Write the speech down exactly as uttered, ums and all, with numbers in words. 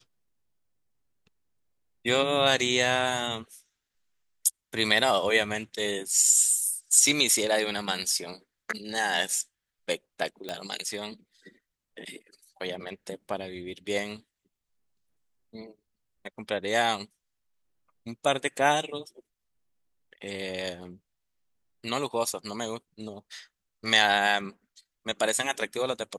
Yo haría, primero, obviamente, s- si me hiciera de una mansión, una espectacular mansión, eh, obviamente para vivir bien, mm, me compraría un par de carros, eh, no lujosos, no me, gu- no, me, ah, me parecen atractivos los deportivos.